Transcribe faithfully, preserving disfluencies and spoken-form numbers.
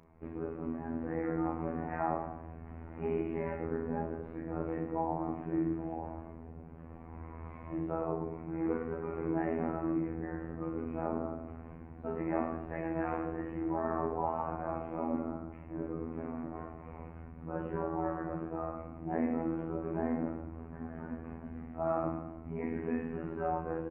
He was the man there of the house. He had repentance because he'd gone too far. And so we looked at the name of him, he appears to put the Jonah. Something else is saying now is that you learn a lot about Jonah in the book of Jonah. But you'll learn about Naaman in the book of Naaman. Um, he introduces himself as